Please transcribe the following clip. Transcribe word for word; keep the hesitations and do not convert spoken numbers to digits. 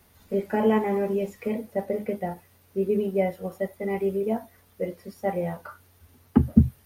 Elkarlan hori esker, txapelketa biribilaz gozatzen ari dira bertsozaleak.